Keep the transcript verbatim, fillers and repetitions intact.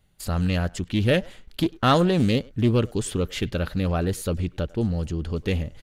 सामने आ चुकी है कि आंवले में लीवर को सुरक्षित रखने वाले सभी तत्व मौजूद होते हैं।